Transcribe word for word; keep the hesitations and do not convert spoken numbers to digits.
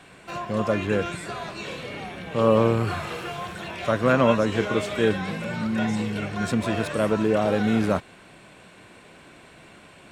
No, takže uh, takhle no, takže prostě mm, myslím si, že spravedlivá remíza.